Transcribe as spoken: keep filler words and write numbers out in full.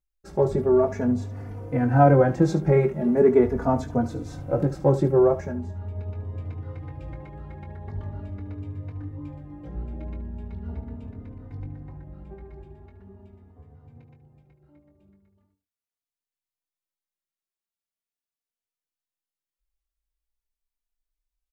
explosive eruptions and how to anticipate and mitigate the consequences of explosive eruptions.